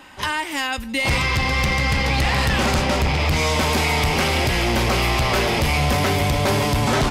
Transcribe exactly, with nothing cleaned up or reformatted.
I have days.